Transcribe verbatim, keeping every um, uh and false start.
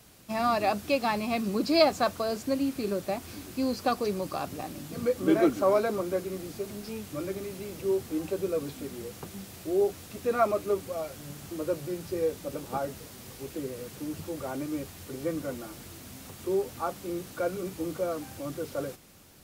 हैं और अब के गाने हैं, मुझे ऐसा पर्सनली फील होता है कि उसका कोई मुकाबला नहीं। मेरा एक सवाल है मंदाकिनी जी से। जी मंदाकिनी जी, जो फिल्म का जो लव स्टोरी है वो कितना मतलब मतलब दिल से मतलब हार्ट होते हैं, तो उसको गाने में प्रेजेंट करना, तो आप कल उनका मतलब